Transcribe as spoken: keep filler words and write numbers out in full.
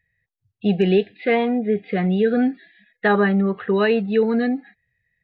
Die Belegzellen sezernieren dabei nur Chloridionen,